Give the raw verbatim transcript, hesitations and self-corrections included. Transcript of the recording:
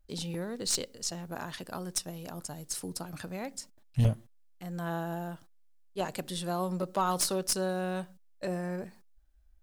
ingenieur. Dus ze, ze hebben eigenlijk alle twee altijd fulltime gewerkt. Ja. En uh, ja, ik heb dus wel een bepaald soort uh, uh,